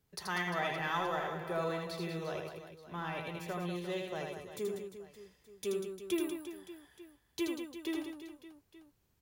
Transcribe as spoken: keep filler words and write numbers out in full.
time right now where I would go into like my intro music, like do do do do do do do.